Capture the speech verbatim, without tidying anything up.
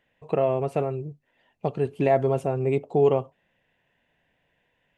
فقرة مثلا، فقرة لعب مثلا، نجيب كورة.